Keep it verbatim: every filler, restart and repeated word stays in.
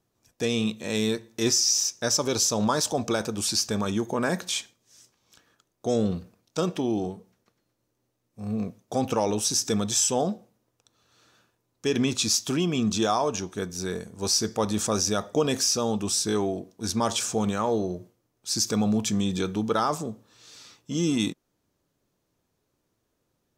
tem é, esse, essa versão mais completa do sistema Uconnect, com tanto um, controla o sistema de som, permite streaming de áudio, quer dizer, você pode fazer a conexão do seu smartphone ao sistema multimídia do Bravo e